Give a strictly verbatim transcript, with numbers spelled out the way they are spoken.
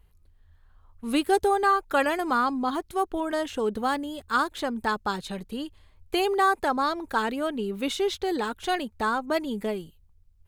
વિગતોના કળણમાં મહત્ત્વપૂર્ણ શોધવાની આ ક્ષમતા પાછળથી તેમના તમામ કાર્યોની વિશિષ્ટ લાક્ષણિકતા બની ગઈ.